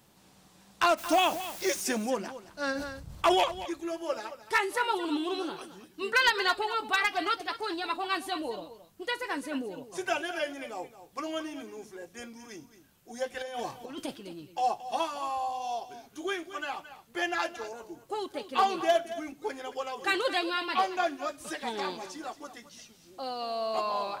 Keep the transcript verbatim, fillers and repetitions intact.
Ato isemola awo ikulobola kansama ngumungumuna mblala mina ko baraka notika ko nyama ko ngansemoro ntase kansemoro sita nebe nyini ngawo bolongoni ni nufle denduri uyekelenya ulutekelenyi oh oh tuwe nkona bena joro do ko utekelenyi awu de tuwe nkonyena bola kanu da nyama de anga nyoti seka kama chira kote oh